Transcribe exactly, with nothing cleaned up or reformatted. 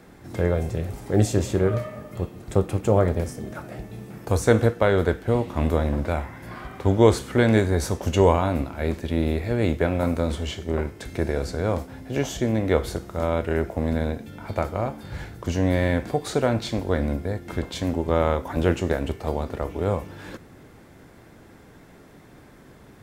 저희가 이제 엠씨씨를 접종하게 되었습니다. 네. 더센펫바이오 대표 강도환입니다. 도구 스플래닛에서 구조한 아이들이 해외 입양 간다는 소식을 듣게 되어서요, 해줄 수 있는 게 없을까를 고민을 하다가 그 중에 폭스라는 친구가 있는데 그 친구가 관절 쪽이 안 좋다고 하더라고요.